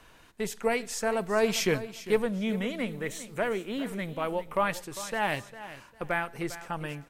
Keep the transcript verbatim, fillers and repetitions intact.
This great celebration, given new meaning this very evening by what Christ has said about his coming